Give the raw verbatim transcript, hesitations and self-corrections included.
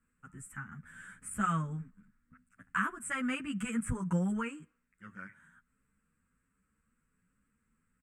at this time. So I would say maybe get into a goal weight. Okay.